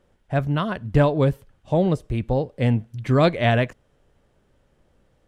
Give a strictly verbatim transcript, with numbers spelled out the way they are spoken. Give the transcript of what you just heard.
have not dealt with homeless people and drug addicts